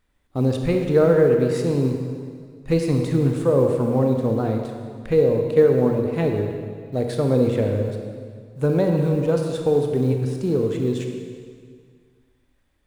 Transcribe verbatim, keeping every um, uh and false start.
On this page the art are to be seen pacing to and fro from morning till night, pale, careworn, and haggard, like so many shadows, the men whom justice holds beneath the steel she is